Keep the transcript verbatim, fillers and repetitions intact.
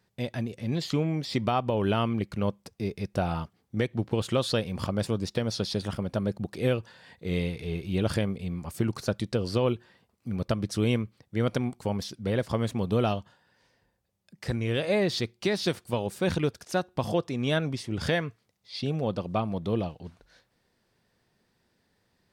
אני, אין שום סיבה בעולם לקנות את המקבוק פרו שלוש עשרה עם חמש ועוד שתים עשרה, שיש לכם את המקבוק אייר, יהיה לכם עם אפילו קצת יותר זול, עם אותם ביצועים, ואם אתם כבר ב-אלף וחמש מאות דולר, כנראה שקשב כבר הופך להיות קצת פחות עניין בשבילכם, שימו עוד ארבע מאות דולר, עוד